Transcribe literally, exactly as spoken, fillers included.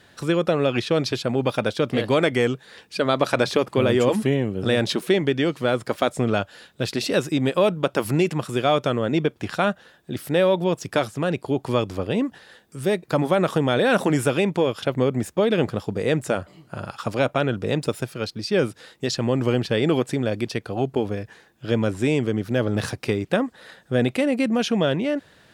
החזיר אותנו לראשון ששמעו בחדשות, מגונגל, שמע בחדשות כל היום, לינשופים בדיוק, ואז קפצנו לשלישי, אז היא מאוד בתבנית מחזירה אותנו, אני בפתיחה, לפני הוגוורטס, ייקח זמן, יקרו כבר דברים, וכמובן אנחנו מעלה, אנחנו נזהרים פה עכשיו מאוד מספוילרים, כי אנחנו באמצע, חברי הפאנל באמצע הספר השלישי, אז יש המון דברים שהיינו רוצים להגיד שקרו פה, ורמזים ומבנה, אבל נחכה איתם, ואני כן אגיד משהו מעניין,